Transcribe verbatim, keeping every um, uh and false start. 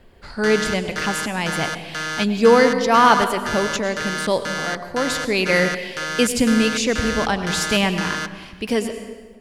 Encourage them to customize it. And your job as a coach or a consultant or a course creator is to make sure people understand that. Because